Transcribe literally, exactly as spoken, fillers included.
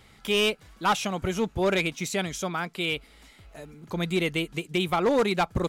che lasciano presupporre che ci siano insomma anche ehm, come dire de, de, dei valori da proteggere